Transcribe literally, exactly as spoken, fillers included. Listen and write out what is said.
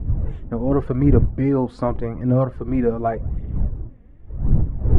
in order for me to build something, in order for me to like